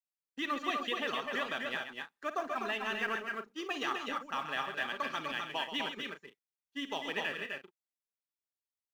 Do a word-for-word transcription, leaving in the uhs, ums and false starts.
พี่ต้องช่วยคิดให้หรอเรื่องแบบนี้ก็ต้องทำรายงานกันวันที่ไม่อยากพูดซ้ำแล้วแต่มันต้องทำยังไงบอกพี่มันพี่มันสิพี่บอกไปได้แต่